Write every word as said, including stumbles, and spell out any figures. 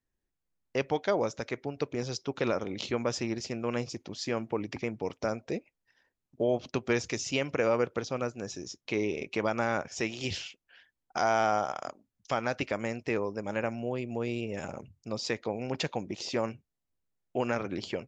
época o hasta qué punto piensas tú que la religión va a seguir siendo una institución política importante? ¿O tú crees que siempre va a haber personas neces- que, que van a seguir ah, fanáticamente o de manera muy, muy, ah, no sé, con mucha convicción una religión?